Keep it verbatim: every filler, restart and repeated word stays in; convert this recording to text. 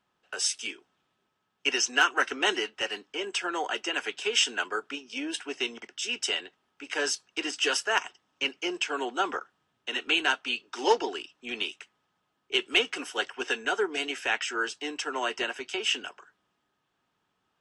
askew. It is not recommended that an internal identification number be used within your G T I N because it is just that, an internal number, and it may not be globally unique. It may conflict with another manufacturer's internal identification number.